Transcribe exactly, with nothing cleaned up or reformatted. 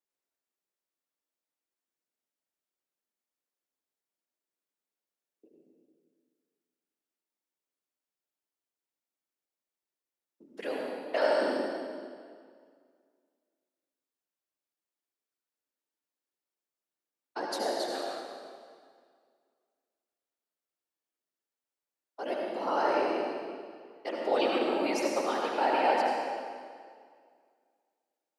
अच्छा अच्छा। अरे भाई, यार बॉलीवुड मूवीज तो कमाल की आ रही है आज।